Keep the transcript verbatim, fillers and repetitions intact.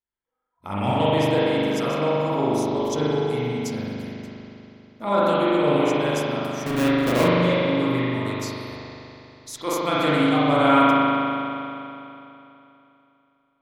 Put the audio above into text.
A mohlo by zde být za zlomkovou spotřebu i více vidět. Ale to by bylo možné snad všude, kromě budovy policie. Zkostnatělý aparát